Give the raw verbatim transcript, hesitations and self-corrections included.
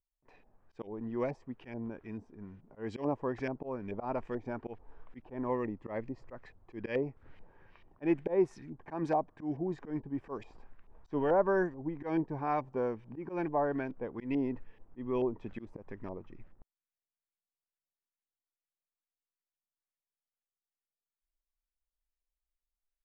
So in the U S we can, in, in Arizona for example, in Nevada for example, we can already drive these trucks today. And it basically comes up to who's going to be first. So wherever we're going to have the legal environment that we need, we will introduce that technology.